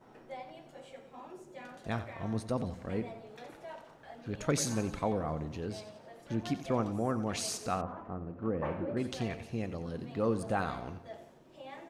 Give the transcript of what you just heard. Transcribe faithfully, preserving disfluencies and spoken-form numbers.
Then you push your palms down to yeah, the ground, almost double, right? And then you lift up so we have twice as many power outages. We keep throwing more and more stuff on the grid. The grid can't handle it. It goes down.